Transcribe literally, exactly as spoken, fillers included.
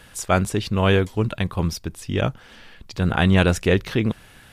zwanzig neue Grundeinkommensbezieher, die dann ein Jahr das Geld kriegen.